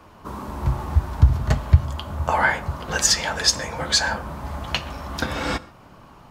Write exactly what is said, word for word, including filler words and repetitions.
Alright, let's see how this thing works out.